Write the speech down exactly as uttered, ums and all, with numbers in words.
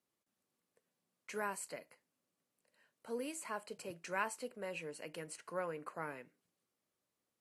Drastic. Police have to take drastic measures against growing crime.